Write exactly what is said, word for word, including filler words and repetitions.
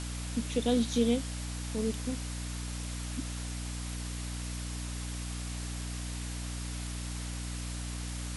Donc là, je dirais, pour le coup.